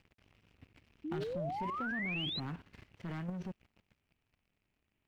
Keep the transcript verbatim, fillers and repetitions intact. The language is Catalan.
Els conceptes de meritar seran uns